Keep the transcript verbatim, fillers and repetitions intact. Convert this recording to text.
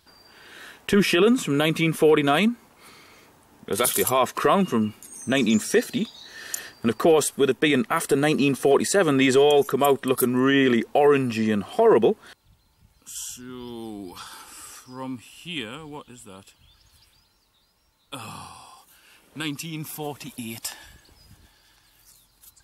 Two shillings from nineteen forty-nine. There's actually a half crown from nineteen fifty. And of course, with it being after nineteen forty-seven, these all come out looking really orangey and horrible. So, from here, what is that? Oh, nineteen forty-eight.